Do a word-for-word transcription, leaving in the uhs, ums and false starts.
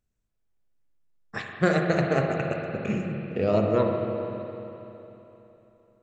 يا رب.